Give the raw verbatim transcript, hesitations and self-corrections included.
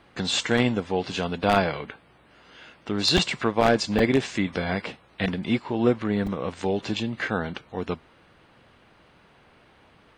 constrain the voltage on the diode. The resistor provides negative feedback and an equilibrium of voltage and current, or the